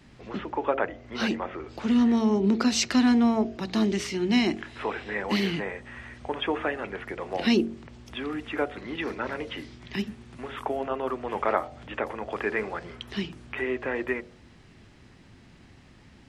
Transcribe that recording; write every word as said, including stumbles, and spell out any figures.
息子語りになります、はい、これはもう昔からのパターンですよね。そうですね、多いですね、えー、この詳細なんですけども、はい、じゅういちがつにじゅうしちにち、はい、息子を名乗る者から自宅の固定電話に、はい、携帯で